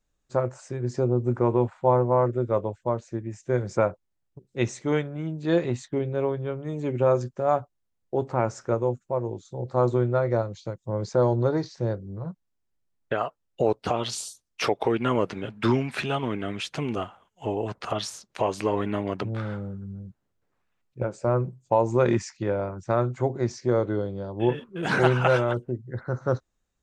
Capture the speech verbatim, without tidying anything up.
Uncharted serisi ya da The God of War vardı. God of War serisi de mesela eski oyun deyince, eski oyunları oynuyorum deyince birazcık daha o tarz God of War olsun. O tarz oyunlar gelmişler aklıma. Mesela onları hiç denedin mi? Ya o tarz çok oynamadım ya. Doom falan oynamıştım da o, o tarz fazla oynamadım. Hmm. Ya sen fazla eski ya. Sen çok eski arıyorsun ya. Bu oyunlar artık.